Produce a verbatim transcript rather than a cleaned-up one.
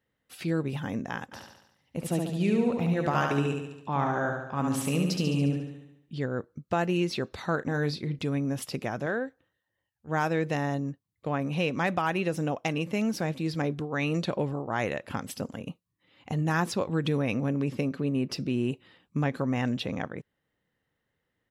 fear behind that. It's, it's like, like you and your body are on the same team, you're buddies, you're partners, you're doing this together, rather than going, hey, my body doesn't know anything, so I have to use my brain to override it constantly. And that's what we're doing when we think we need to be micromanaging everything.